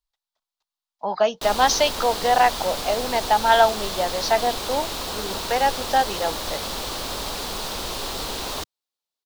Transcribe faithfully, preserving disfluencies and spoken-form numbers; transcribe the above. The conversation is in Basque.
Hogeita hamaseiko gerrako ehun eta hamalau mila desagertu lurperatuta diraute.